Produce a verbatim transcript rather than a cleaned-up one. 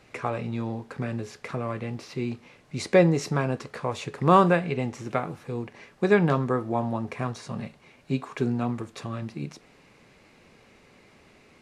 colour in your commander's colour identity. If you spend this mana to cast your commander, it enters the battlefield with a number of one one counters on it, equal to the number of times it's